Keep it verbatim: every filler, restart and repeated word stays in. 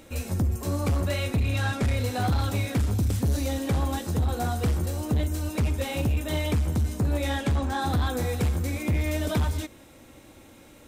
Ooh, baby, I really love you. Do you know what your love is doing to me, baby? Do you know how I really feel about you?